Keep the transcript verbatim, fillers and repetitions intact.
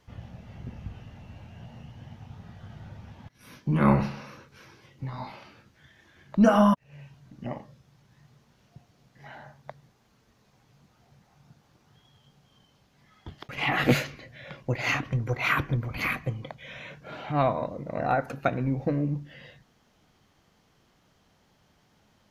No. No. No. No. What happened? What happened? What happened? What happened? Oh no, I have to find a new home.